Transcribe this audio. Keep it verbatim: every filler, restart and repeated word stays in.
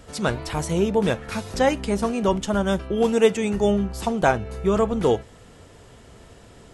하지만 자세히 보면 각자의 개성이 넘쳐나는 오늘의 주인공 성단, 여러분도